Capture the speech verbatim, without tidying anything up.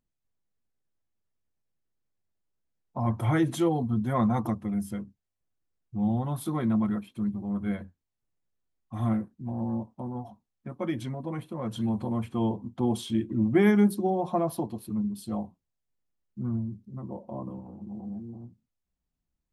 あ、大丈夫ではなかったです。ものすごい鉛がひどいところで、はい。もう、あの、やっぱり地元の人は地元の人同士、ウェールズ語を話そうとするんですよ。うん。なんか、あの、